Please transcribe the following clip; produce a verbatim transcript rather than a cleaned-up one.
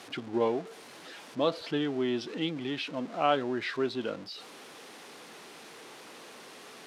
to grow, mostly with English and Irish residents.